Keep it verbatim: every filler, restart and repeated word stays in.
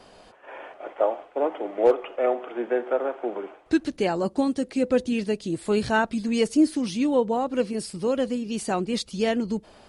Então, pronto, o morto é um Presidente da República. Pepetela conta que a partir daqui foi rápido e assim surgiu a obra vencedora da edição deste ano do